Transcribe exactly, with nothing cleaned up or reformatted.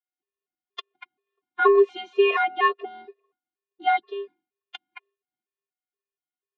Musisi ajaku yaki